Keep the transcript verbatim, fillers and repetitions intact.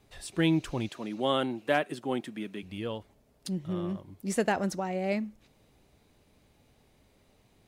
spring twenty twenty-one. That is going to be a big deal. Mm-hmm. Um, you said that one's Y A?